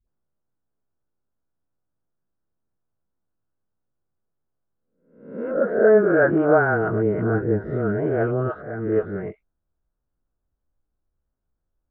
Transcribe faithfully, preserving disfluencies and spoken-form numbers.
Relativa a mi imaginación, ¿eh? Y algunos cambios me